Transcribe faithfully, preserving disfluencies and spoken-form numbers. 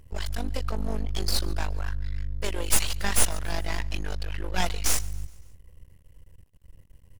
bastante común en Sumbawa, pero es escasa o rara en otros lugares.